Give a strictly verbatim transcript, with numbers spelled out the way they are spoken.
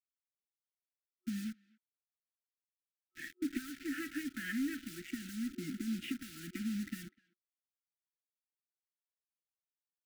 嗯，你主要是害怕把那些好吃的东西，等你吃饱了之后，你可能